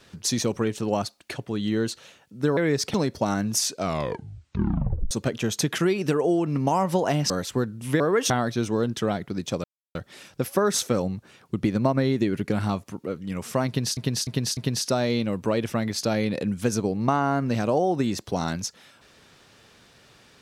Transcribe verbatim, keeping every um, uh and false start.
CCL Parade for the last couple of years. There are various currently plans, uh, so pictures, to create their own Marvel-esque where various characters will interact with each other. The first film would be The Mummy. They were going to have, you know, Frankenstein or Bride of Frankenstein, Invisible Man. They had all these plans.